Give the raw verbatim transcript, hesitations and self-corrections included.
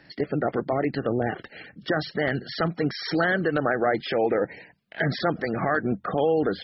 stiffened upper body to the left. Just then, something slammed into my right shoulder, and something hard and cold as